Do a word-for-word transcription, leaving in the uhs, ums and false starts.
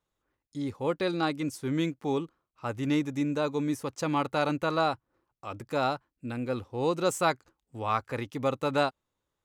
ಈ ಹೋಟೆಲ್ನಾಗಿನ್ swimming pool ಹದಿನೈದ್ ದಿನ್ದಾಗೊಮ್ಮಿ ಸ್ವಚ್ಛ ಮಾಡ್ತಾರಂತಲಾ ಅದ್ಕ ನಂಗಲ್ಲ್ ಹೋದ್ರ ಸಾಕ್ ವಾಕರಿಕಿ ಬರ್ತದ.